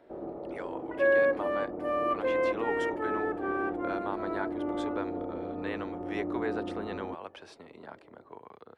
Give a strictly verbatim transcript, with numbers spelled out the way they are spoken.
Jo, určitě máme naši cílovou skupinu, máme nějakým způsobem nejenom věkově začleněnou, ale přesně i nějakým jako